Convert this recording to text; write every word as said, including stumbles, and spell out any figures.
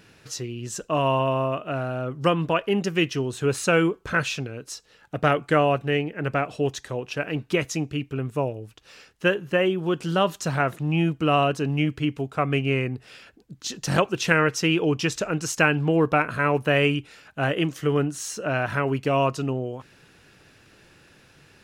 are uh, run by individuals who are so passionate about gardening and about horticulture and getting people involved that they would love to have new blood and new people coming in to help the charity, or just to understand more about how they uh, influence uh, how we garden. Or